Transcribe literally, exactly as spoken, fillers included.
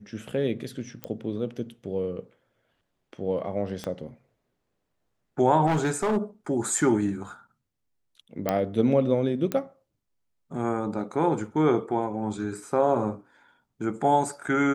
tu ferais et qu'est-ce que tu proposerais peut-être pour, euh, pour euh, arranger ça, toi? Pour arranger ça ou pour survivre? Bah, donne-moi dans les deux cas. Euh, d'accord, du coup, euh, pour arranger ça, euh, je pense que